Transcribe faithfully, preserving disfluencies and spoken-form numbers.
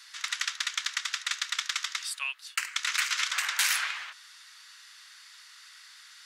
He stopped.